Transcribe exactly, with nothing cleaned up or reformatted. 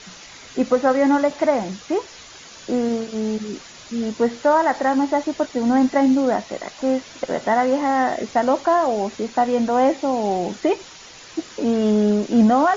Y pues obvio no le creen, ¿sí? Y, y, y pues toda la trama es así porque uno entra en duda, ¿será que es, de verdad la vieja está loca o si está viendo eso o sí? Y, y no, al